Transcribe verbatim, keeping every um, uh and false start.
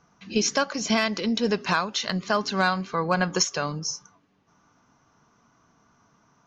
He stuck his hand into the pouch and felt around for one of the stones.